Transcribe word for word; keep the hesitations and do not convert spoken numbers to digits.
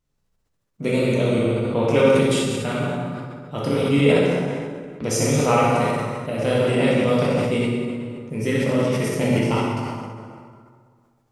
ده جامد قوي، هو كلاود كيتشن فاهمة؟ هتروحي تجيبي اكل بس مش هتعرفي تاكلي، يعني تاخدي اكل بقى تاكلي فين؟ تنزلي في ارض في ستاند بتاعك.